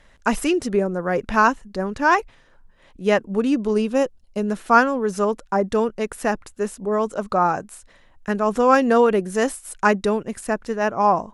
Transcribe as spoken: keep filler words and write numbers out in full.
I seem to be on the right path, don't I? Yet, would you believe it? In the final result, I don't accept this world of gods. And although I know it exists, I don't accept it at all.